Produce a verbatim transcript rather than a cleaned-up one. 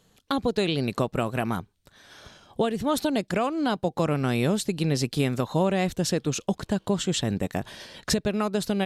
από το ελληνικό πρόγραμμα. Ο αριθμός των νεκρών από κορονοϊό στην κινεζική ενδοχώρα έφτασε τους οκτακόσιους έντεκα, ξεπερνώντας τον